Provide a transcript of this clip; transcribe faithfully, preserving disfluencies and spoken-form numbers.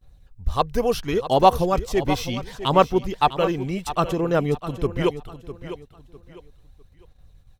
ভাবতে বসলে অবাক হওয়ার চেয়ে বেশি আমার প্রতি আপনার এই নীচ আচরণে আমি অত্যন্ত বিরক্ত।